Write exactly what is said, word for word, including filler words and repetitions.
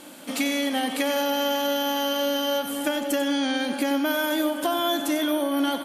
كافة كما يقاتلونكم